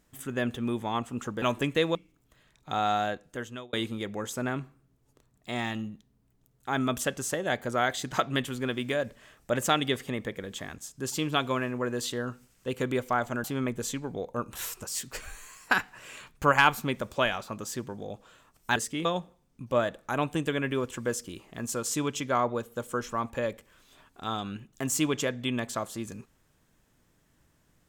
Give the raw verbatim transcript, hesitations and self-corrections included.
for them to move on from Trubisky. I don't think they will. Uh, there's no way you can get worse than him. And I'm upset to say that because I actually thought Mitch was going to be good. But it's time to give Kenny Pickett a chance. This team's not going anywhere this year. They could be a five hundred team and make the Super Bowl. Or the perhaps make the playoffs, not the Super Bowl. But I don't think they're going to do it with Trubisky. And so see what you got with the first round pick um, and see what you had to do next offseason.